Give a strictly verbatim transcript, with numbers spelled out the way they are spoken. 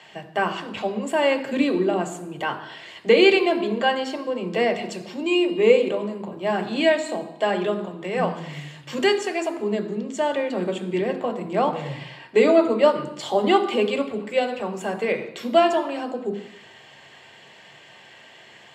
한 병사의 글이 올라왔습니다. 내일이면 민간인 신분인데 대체 군이 왜 이러는 거냐, 이해할 수 없다, 이런 건데요. 부대 측에서 보낸 문자를 저희가 준비를 했거든요. 네. 내용을 보면 저녁 대기로 복귀하는 병사들 두 발 정리하고 복